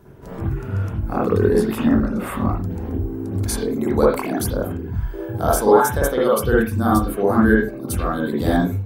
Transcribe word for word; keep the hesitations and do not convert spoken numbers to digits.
Uh, but there is a camera in the front. So you can do webcam stuff. Uh, so the last test I got was thirty-two thousand four hundred. Let's run it again.